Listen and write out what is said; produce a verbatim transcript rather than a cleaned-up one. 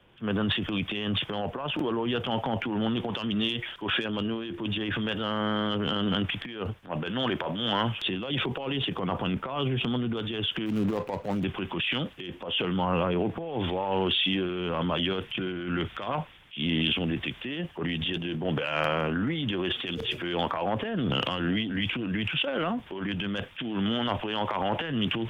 se mettre en sécurité un petit peu en place, ou alors il attend quand tout le monde est contaminé, au faire maintenant et pour dire il faut mettre un, un, un piqûre. Ah ben non, il n'est pas bon. Hein. C'est là il faut parler, c'est qu'on apprend une case, justement, nous doit dire est-ce que nous ne doit pas prendre des précautions, et pas seulement à l'aéroport, voir aussi euh, à Mayotte euh, le cas qu'ils ont détecté, pour lui dire de bon ben lui de rester un petit peu en quarantaine, hein, lui lui tout lui tout seul, hein, au lieu de mettre tout le monde après en quarantaine, mais tout